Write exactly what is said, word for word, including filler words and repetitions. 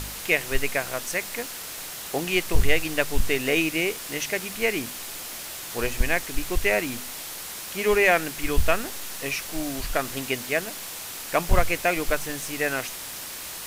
Kerbe dekarratzek, ongi etorria egindakote leire neskatipiari. Horesmenak bikoteari. Kirorean pilotan, esku uskan trinkentian, kanporaketak jokatzen ziren